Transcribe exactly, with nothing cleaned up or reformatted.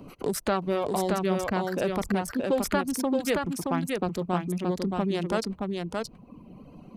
ustawy o związkach partnerskich, bo ustawy są dwie, proszę Państwa, to ważne, żeby o tym pamiętać.